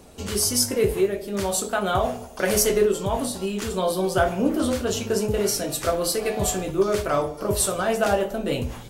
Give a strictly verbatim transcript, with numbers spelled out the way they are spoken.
e de se inscrever aqui no nosso canal para receber os novos vídeos. Nós vamos dar muitas outras dicas interessantes para você que é consumidor, para profissionais da área também.